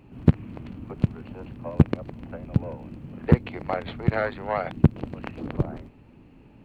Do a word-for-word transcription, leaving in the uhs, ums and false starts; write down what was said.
Couldn't resist calling up and saying hello. Dick, you're about as sweet as your wife.